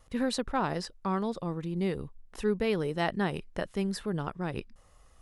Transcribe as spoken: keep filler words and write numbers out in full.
To her surprise, Arnold already knew, through Bailey that night, that things were not right.